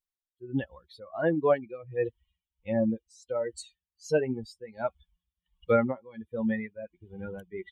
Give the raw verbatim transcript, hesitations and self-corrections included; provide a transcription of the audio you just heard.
to the network. So I'm going to go ahead and start setting this thing up, but I'm not going to film any of that because I know that'd be